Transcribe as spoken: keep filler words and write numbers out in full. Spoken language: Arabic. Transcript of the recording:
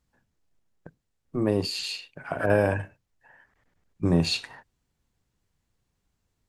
ماشي آه ماشي.